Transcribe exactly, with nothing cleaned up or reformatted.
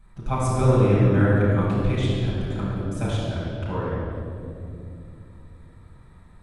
The possibility of American occupation had become an obsession at Victoria.